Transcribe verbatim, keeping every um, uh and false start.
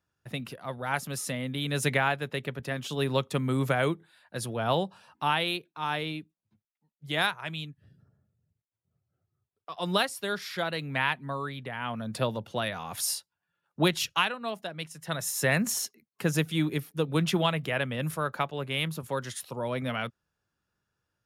I think uh, Rasmus Sandin is a guy that they could potentially look to move out as well. I, I, yeah, I mean, unless they're shutting Matt Murray down until the playoffs, which I don't know if that makes a ton of sense. Because if you, if the, wouldn't you want to get him in for a couple of games before just throwing them out